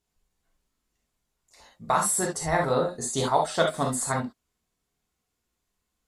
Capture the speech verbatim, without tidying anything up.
Basse-Terre ist die Hauptstadt von Sankt